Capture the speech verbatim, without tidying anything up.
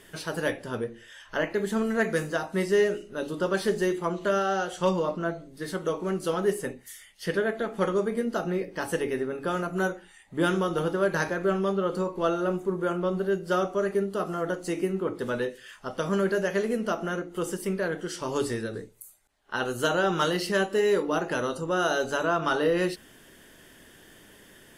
সাথে রাখতে হবে। আর একটা বিষয় মনে রাখবেন যে আপনি যে দূতাবাসের যে ফর্মটা সহ আপনার যেসব ডকুমেন্ট জমা দিচ্ছেন সেটার একটা ফটোকপি কিন্তু আপনি কাছে রেখে দিবেন, কারণ আপনার বিমানবন্দর হতে পারে ঢাকার বিমানবন্দর অথবা কুয়ালালামপুর বিমানবন্দরে যাওয়ার পরে কিন্তু আপনার ওটা চেক ইন করতে পারে, আর তখন ওইটা দেখালে কিন্তু আপনার প্রসেসিংটা আর একটু সহজ হয়ে যাবে। আর যারা মালয়েশিয়াতে ওয়ার্কার অথবা যারা মালয়েশিয়া